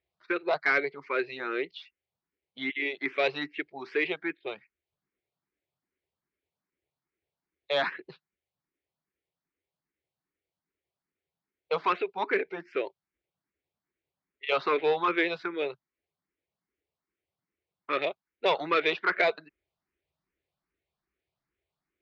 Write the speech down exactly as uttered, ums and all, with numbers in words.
por cento da carga que eu fazia antes e, e fazia, tipo, seis repetições. É, eu faço pouca repetição. E eu só vou uma vez na semana. Aham. Não, uma vez pra cada.